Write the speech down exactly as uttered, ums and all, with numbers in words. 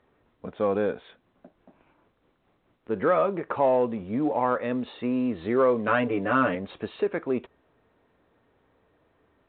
What's all this? The drug called U R M C zero ninety-nine specifically